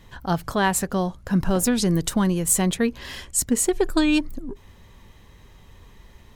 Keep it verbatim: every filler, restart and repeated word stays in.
of classical composers in the twentieth century, specifically